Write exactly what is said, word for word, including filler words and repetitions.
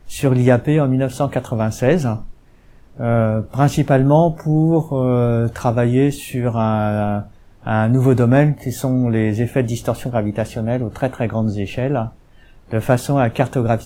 sur l'I A P en mille neuf cent quatre-vingt-seize, euh, principalement pour euh, travailler sur un, un nouveau domaine qui sont les effets de distorsion gravitationnelle aux très très grandes échelles, de façon à cartographier